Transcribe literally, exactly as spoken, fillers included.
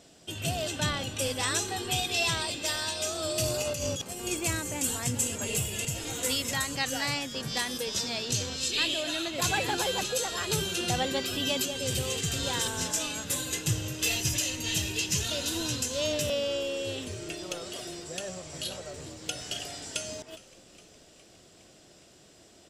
यहाँ पे हनुमान जी बड़े दीपदान करना है, दीपदान बेचने आई है। हाँ दोनों में डबल डबल बत्ती लगानी, डबल बत्ती के दिया दे दो पिया।